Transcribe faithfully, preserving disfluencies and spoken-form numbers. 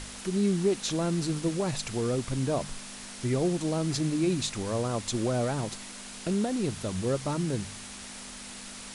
The new rich lands of the west were opened up, the old lands in the east were allowed to wear out, and many of them were abandoned.